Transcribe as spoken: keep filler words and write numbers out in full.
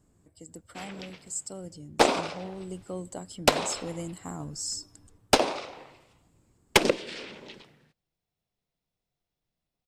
Clerk is the primary custodian of all legal documents within house.